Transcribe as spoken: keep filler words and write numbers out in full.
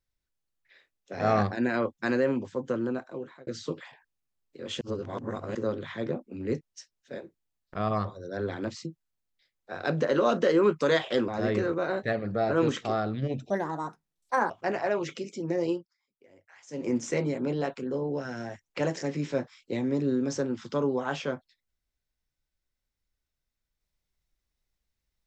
اه. فانا انا دايما بفضل ان انا اول حاجه الصبح يا باشا تبقى عباره عن كده ولا حاجه اومليت، فاهم؟ اه. واقعد ادلع نفسي، ابدا اللي هو ابدا يومي بطريقه حلوه بعد كده ايوه، بقى. تعمل بقى انا مشكلة تصحى المود كله على بعضه. اه انا انا مشكلتي ان انا ايه، يعني احسن انسان يعمل لك اللي هو اكلات خفيفه، يعمل مثلا فطار وعشاء.